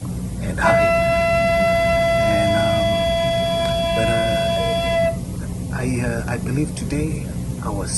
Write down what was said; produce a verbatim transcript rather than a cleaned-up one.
and I. And um, but uh, I uh, I believe today I was